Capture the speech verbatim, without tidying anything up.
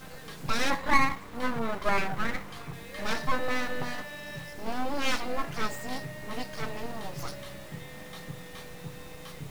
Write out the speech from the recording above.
Apa n'umugabo na mama n'umwarimukazi muri kaminuza.